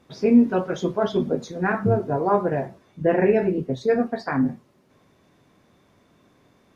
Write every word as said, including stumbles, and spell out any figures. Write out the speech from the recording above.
per cent del pressupost subvencionable de l'obra de rehabilitació de façana.